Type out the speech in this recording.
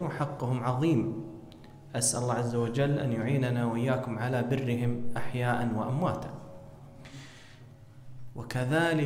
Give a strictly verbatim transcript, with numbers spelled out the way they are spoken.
حقهم عظيم. أسأل الله عز وجل أن يعيننا وإياكم على برهم أحياء وأمواتا. وكذلك